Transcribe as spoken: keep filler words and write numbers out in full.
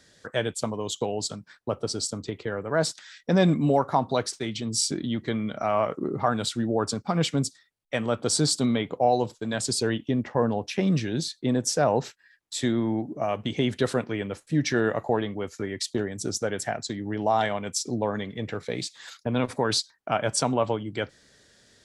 edit some of those goals and let the system take care of the rest. And then more complex agents, you can uh, harness rewards and punishments and let the system make all of the necessary internal changes in itself to uh, behave differently in the future according with the experiences that it's had. So you rely on its learning interface. And then of course, uh, at some level you get